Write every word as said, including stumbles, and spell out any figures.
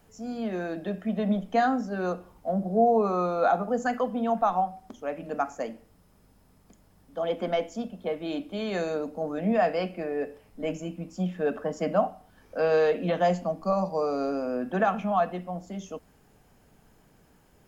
Si euh, depuis deux mille quinze, euh, en gros, euh, à peu près cinquante millions par an sur la ville de Marseille, dans les thématiques qui avaient été euh, convenues avec euh, l'exécutif précédent. Euh, il reste encore euh, de l'argent à dépenser sur